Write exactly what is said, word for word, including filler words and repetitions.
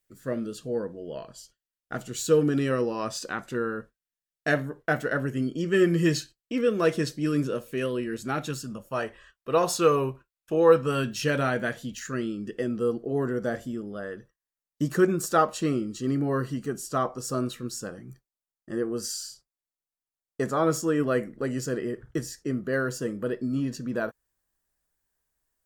from this horrible loss. After so many are lost, after ev- after everything, even his even like his feelings of failures, not just in the fight, but also for the Jedi that he trained and the order that he led. He couldn't stop change anymore. He could stop the suns from setting. And it was, it's honestly, like like you said, it, it's embarrassing, but it needed to be that.